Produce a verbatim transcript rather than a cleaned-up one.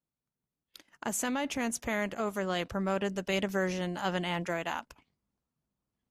A semi-transparent overlay promoted the beta version of an Android app.